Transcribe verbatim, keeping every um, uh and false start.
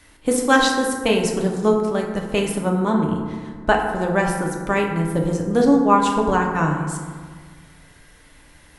His fleshless face would have looked like the face of a mummy, but for the restless brightness of his little watchful black eyes.